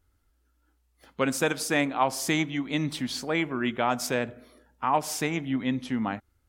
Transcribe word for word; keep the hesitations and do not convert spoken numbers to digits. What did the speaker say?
But instead of saying, I'll save you into slavery, God said, I'll save you into my